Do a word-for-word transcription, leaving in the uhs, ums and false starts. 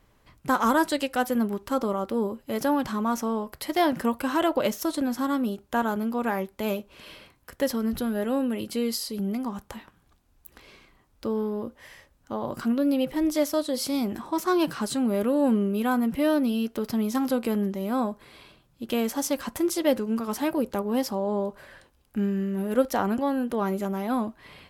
나 알아주기까지는 못하더라도 애정을 담아서 최대한 그렇게 하려고 애써주는 사람이 있다라는 거를 알 때 그때 저는 좀 외로움을 잊을 수 있는 것 같아요. 또 어, 강도님이 편지에 써주신 허상의 가중 외로움이라는 표현이 또 참 인상적이었는데요. 이게 사실 같은 집에 누군가가 살고 있다고 해서 음, 외롭지 않은 건 또 아니잖아요.